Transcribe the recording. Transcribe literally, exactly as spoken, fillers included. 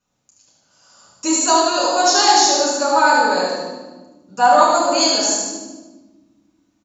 Ты со мной уважающе разговаривает дорога время